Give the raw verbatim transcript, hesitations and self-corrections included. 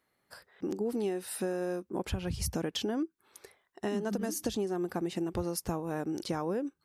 głównie w obszarze historycznym. Natomiast mhm. też nie zamykamy się na pozostałe działy.